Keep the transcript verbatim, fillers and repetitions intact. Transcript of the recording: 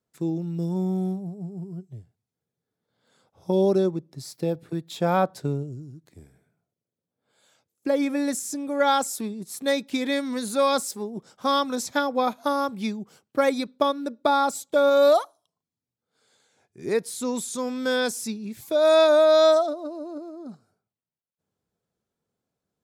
full moon. Hold her with the step which I took. Flavorless and grassroots, naked and resourceful, harmless how I harm you, prey upon the bastard. It's so, so merciful.